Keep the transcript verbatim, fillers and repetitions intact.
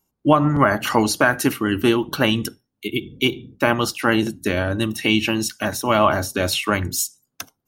One retrospective review claimed it, it demonstrated their limitations as well as their strengths.